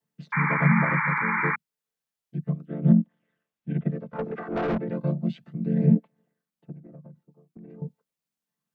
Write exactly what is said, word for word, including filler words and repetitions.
있습니다라는 말을 해야 되는데 이 평소에는 이렇게 대답합니다. 나를 내려가고 싶은데 저리 내려갈 수가 없네요.